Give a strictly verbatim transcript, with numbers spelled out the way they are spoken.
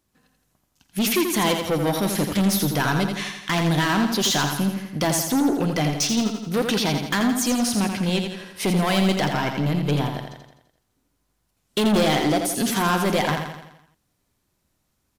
Wie viel Zeit pro Woche verbringst du damit, einen Rahmen zu schaffen, dass du und dein Team wirklich ein Anziehungsmagnet für neue Mitarbeitenden werdet? In der letzten Phase der